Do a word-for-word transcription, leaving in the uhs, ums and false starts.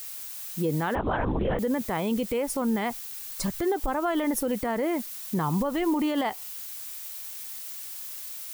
என்னால வர முடியாதுன்னு தயங்கிட்டே சொன்னேன். சட்டுன்னு பரவாயில்லன்னு சொல்லிட்டாரு. நம்பவே முடியல.